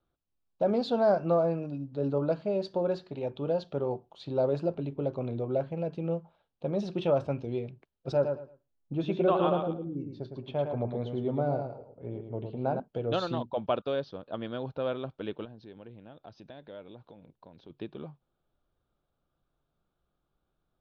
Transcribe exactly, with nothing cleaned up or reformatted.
También suena, no, en el doblaje es Pobres Criaturas, pero si la ves la película con el doblaje en latino, también se escucha bastante bien. O sea, yo sí Sí, sí, creo no, que una ah, peli se escucha como que en su idioma eh, original, pero no, no, no, sí. comparto eso. A mí me gusta ver las películas en su idioma original, así tenga que verlas con, con subtítulos.